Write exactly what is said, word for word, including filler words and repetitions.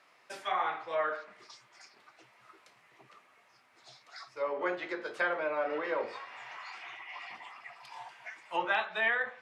That's fine, Clark. So when'd you get the tenement on wheels? Oh, that there?